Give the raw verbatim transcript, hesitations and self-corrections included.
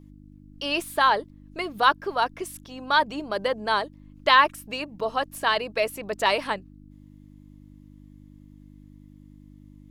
ਇਸ ਸਾਲ ਮੈਂ ਵੱਖ ਵੱਖ ਸਕੀਮਾਂ ਦੀ ਮਦਦ ਨਾਲ ਟੈਕਸ ਦੇ ਬਹੁਤ ਸਾਰੇ ਪੈਸੇ ਬਚਾਏ ਹਨ